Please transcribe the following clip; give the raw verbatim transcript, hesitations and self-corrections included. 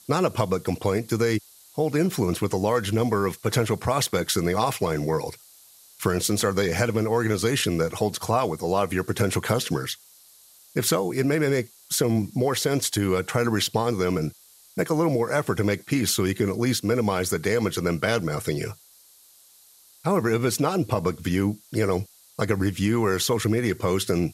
not a public complaint, do they hold influence with a large number of potential prospects in the offline world? For instance, are they head of an organization that holds clout with a lot of your potential customers? If so, it may make some more sense to uh, try to respond to them and make a little more effort to make peace so you can at least minimize the damage of them bad-mouthing you. However, if it's not in public view, you know, like a review or a social media post, and